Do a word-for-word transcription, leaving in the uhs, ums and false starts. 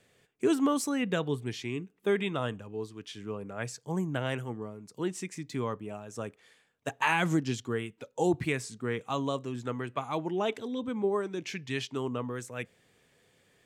He was mostly a doubles machine, thirty-nine doubles, which is really nice. Only nine home runs, only sixty-two R B Is. Like, the average is great. The O P S is great. I love those numbers, but I would like a little bit more in the traditional numbers. Like,